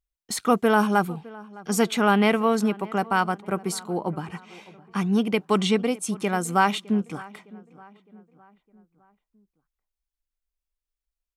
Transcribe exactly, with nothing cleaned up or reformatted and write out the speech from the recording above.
Sklopila hlavu. Začala nervózně poklepávat propiskou obar. A někde pod žebry cítila zvláštní tlak.